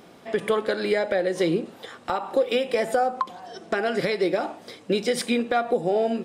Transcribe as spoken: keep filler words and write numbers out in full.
Install कर लिया है पहले से ही, आपको एक ऐसा पैनल दिखाई देगा। नीचे स्क्रीन पे आपको होम,